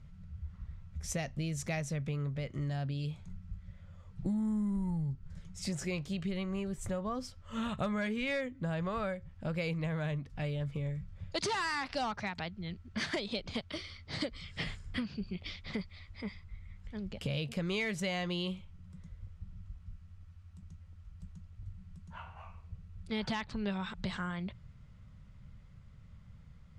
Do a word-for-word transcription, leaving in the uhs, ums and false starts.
Except these guys are being a bit nubby. Ooh. It's just gonna keep hitting me with snowballs. I'm right here. Nine more. Okay, never mind. I am here. Attack! Oh crap! I didn't. I hit it. Okay, come here, Zammy. An attack from the behind.